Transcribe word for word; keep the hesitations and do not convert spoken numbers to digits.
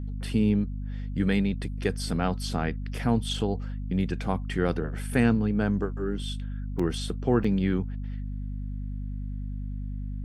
team. You may need to get some outside counsel. You need to talk to your other family members who are supporting you.